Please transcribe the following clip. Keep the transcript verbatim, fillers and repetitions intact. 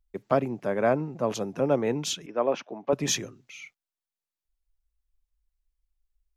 part integrant dels entrenaments i de les competicions.